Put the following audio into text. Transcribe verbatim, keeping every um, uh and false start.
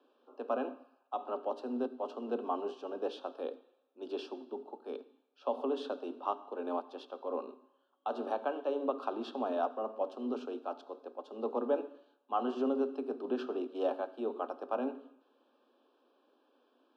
থাকতে পারেন আপনার পছন্দের পছন্দের মানুষজনেদের সাথে নিজের সুখ দুঃখকে সকলের সাথেই ভাগ করে নেওয়ার চেষ্টা করুন। আজ ভ্যাকান্ট টাইম বা খালি সময়ে আপনারা পছন্দসই কাজ করতে পছন্দ করবেন। মানুষজনদের থেকে দূরে সরে গিয়ে একাকীও কাটাতে পারেন।